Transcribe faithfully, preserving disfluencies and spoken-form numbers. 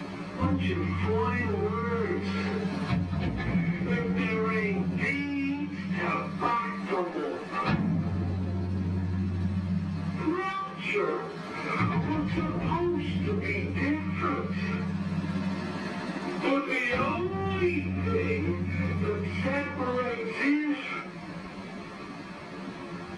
Point words. If there ain't deeds impossible. Rapture was supposed to be different. But the only thing that separates